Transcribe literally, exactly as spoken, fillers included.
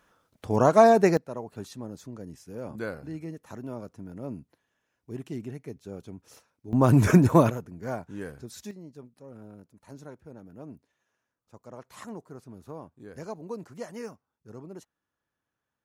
돌아가야 되겠다라고 결심하는 순간이 있어요. 네. 근데 이게 이제 다른 영화 같으면은 뭐 이렇게 얘기를 했겠죠. 좀 못 만든 영화라든가 예. 좀 수준이 좀, 어, 좀 단순하게 표현하면은 젓가락을 탁 놓고 일어서면서 예. 내가 본 건 그게 아니에요. 여러분들은